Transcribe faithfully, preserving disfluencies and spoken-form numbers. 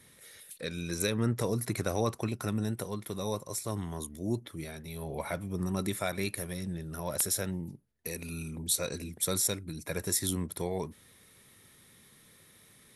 اللي زي ما انت قلت كده، هو كل الكلام اللي انت قلته دوت اصلا مظبوط، ويعني وحابب ان انا اضيف عليه كمان ان هو اساسا المس- المسلسل بالثلاثة سيزون بتوعه